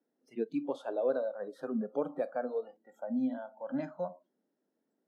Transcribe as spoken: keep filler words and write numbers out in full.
estereotipos a la hora de realizar un deporte, a cargo de Estefanía Cornejo.